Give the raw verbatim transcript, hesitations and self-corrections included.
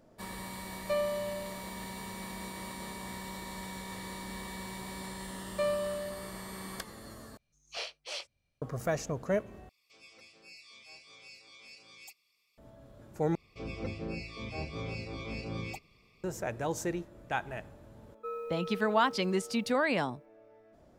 For professional crimp. For this at Del City dot net. Thank you for watching this tutorial.